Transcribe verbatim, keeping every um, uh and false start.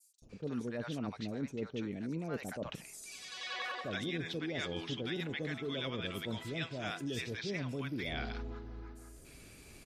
Una máxima de veintiocho y una mínima de catorce. Talleres Feriado, su taller mecánico y lavadero de confianza les desea un buen día.